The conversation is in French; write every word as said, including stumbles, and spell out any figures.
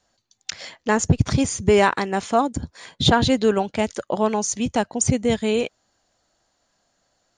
L'inspectrice Bea Hannaford, chargée de l'enquête, renonce vite à considérer